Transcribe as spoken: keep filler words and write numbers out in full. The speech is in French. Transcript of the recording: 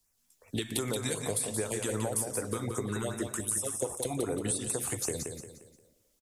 L'hebdomadaire considère également cet album comme l'un des plus importants de la musique africaine.